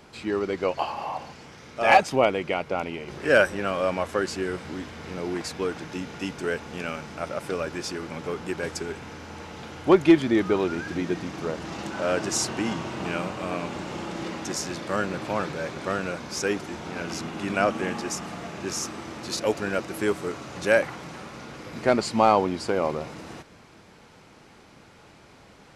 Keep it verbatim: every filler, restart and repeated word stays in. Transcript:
Year where they go, oh, that's uh, why they got Donnie Avery. Yeah, you know, uh, my first year, we you know we explored the deep deep threat. You know, and I, I feel like this year we're gonna go get back to it. What gives you the ability to be the deep threat? Uh, just speed. You know, um, just just burning the cornerback, burning the safety. You know, just getting out there and just just just opening up the field for Jack. You kind of smile when you say all that.